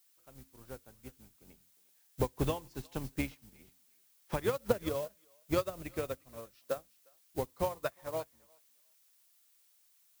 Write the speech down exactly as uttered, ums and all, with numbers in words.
همین پروژه تطبیق میکنیم با کدام سیستم پیش میریم. فریاد دریا یاد امریکا در کنار رشته و کار در حرات